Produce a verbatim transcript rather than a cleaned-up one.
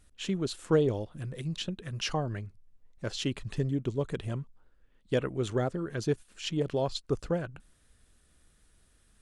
She was frail and ancient and charming, as she continued to look at him, yet it was rather as if she had lost the thread.